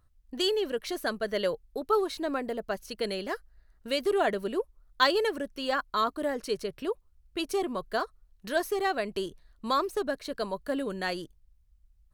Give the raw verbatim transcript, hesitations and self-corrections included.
దీని వృక్షసంపదలో ఉపఉష్ణమండల పచ్చికనేల, వెదురు అడవులు, అయనవృత్తీయ ఆకురాల్చే చెట్లు, పిచర్ మొక్క, డ్రోసెరా వంటి మాంసభక్షక మొక్కలు ఉన్నాయి.